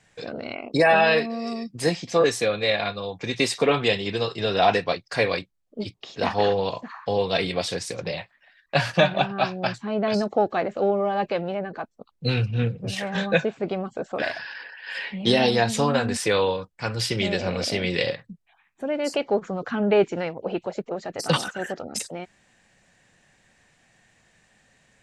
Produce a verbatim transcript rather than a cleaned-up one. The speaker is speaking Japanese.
よね。いうやー、ーん。ぜひそうですよね。あの、ブリティッシュコロンビアにいるのいるのであれば、一回は行行ったきたかっ方た。方がいい場所ですよね。いやー、もう最大の後悔です。オーロラだけは見れなかった。うんうん。羨ましすぎます、それ。えいやいや、そうなんでえ。すよ。楽しみで楽しええ。みで。それで結構その寒冷地のお引っ越しっておっしゃってたのはそういうことなんですね。